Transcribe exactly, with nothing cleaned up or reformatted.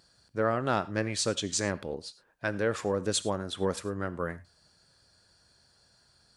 There are not many such examples, and therefore this one is worth remembering.